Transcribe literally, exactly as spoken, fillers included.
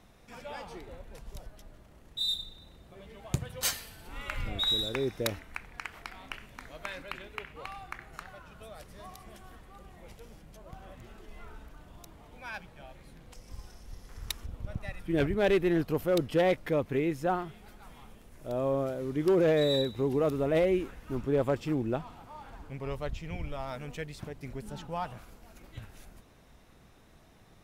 Anche la rete. Va bene, prendi il gruppo. Faccio trovare. Quindi la prima rete nel trofeo Jack presa, uh, un rigore procurato da lei, non poteva farci nulla? Non potevo farci nulla, non c'è rispetto in questa squadra.